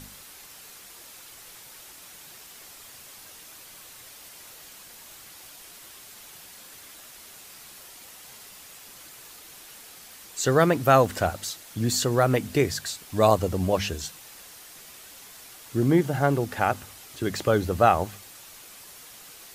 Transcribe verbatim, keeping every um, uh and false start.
Ceramic valve taps use ceramic discs rather than washers. Remove the handle cap to expose the valve.